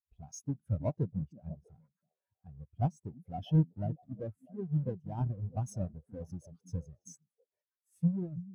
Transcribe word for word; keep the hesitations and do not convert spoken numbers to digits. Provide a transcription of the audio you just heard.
Plastik verrottet nicht einfach. Eine Plastikflasche bleibt über vierhundert Jahre im Wasser, bevor sie sich zersetzt.